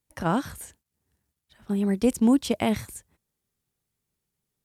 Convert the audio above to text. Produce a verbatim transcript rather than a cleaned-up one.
kracht. Zo van, ja, maar dit moet je echt